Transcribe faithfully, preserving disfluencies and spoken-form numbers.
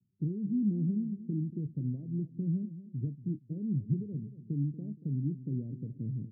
Crazy Mohan film के संवाद लिखते हैं, जबकि एन हिगरन फिल्म का संगीत तैयार करते हैं।